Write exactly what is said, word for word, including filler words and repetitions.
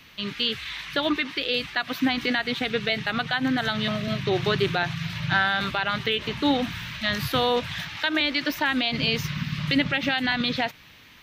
ninety. So kung fifty-eight tapos ninety natin siya ibebenta, magkano na lang yung tubo, di ba? Um, parang thirty-two. Yan. So kami dito sa amin is pinipresyohan namin siya